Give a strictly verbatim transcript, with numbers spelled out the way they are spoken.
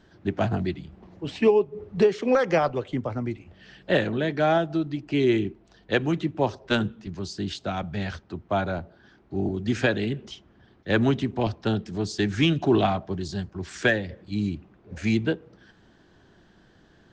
de Parnamirim. O senhor deixa um legado aqui em Parnamirim. É, um legado de que é muito importante você estar aberto para o diferente, é muito importante você vincular, por exemplo, fé e vida.